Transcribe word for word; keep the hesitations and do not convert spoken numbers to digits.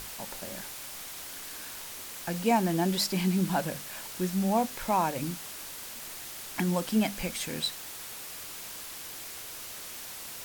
I'll play her. Again, an understanding mother. With more prodding and looking at pictures,